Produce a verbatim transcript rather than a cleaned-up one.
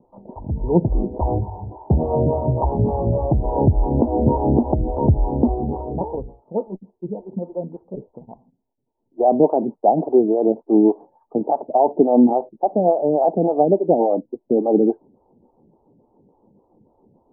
Roti. Markus, freut mich, dich endlich mal wieder im Gespräch zu haben. Ja, Burkhard, ich danke dir sehr, dass du Kontakt aufgenommen hast. Es hat ja, äh, hat ja eine Weile gedauert, bis wir mal wieder gesprochen haben.